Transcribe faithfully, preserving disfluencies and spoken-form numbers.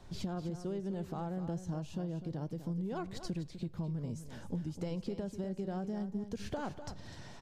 Ich habe soeben erfahren, dass Harsha ja gerade von New York zurückgekommen ist. Und ich denke, das wäre gerade ein guter Start.